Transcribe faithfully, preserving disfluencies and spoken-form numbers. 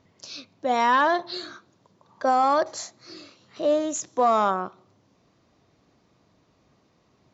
Bear got his ball.